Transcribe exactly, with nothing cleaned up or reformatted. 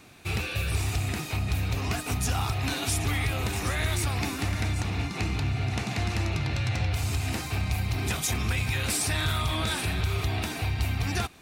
Don't you make a sound.